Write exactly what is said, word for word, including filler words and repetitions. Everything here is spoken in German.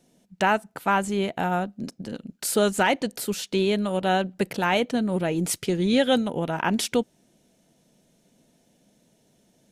da quasi äh, zur Seite zu stehen oder begleiten oder inspirieren oder anstupsen.